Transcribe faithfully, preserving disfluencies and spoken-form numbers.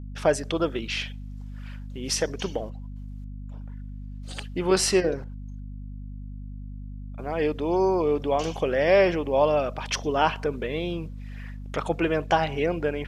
fazer toda vez. E isso é muito bom. E você? Ah, eu dou, eu dou aula em colégio, eu dou aula particular também, para complementar a renda, né?